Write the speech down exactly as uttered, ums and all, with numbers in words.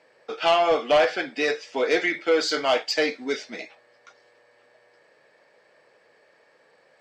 the power of life and death for every person I take with me.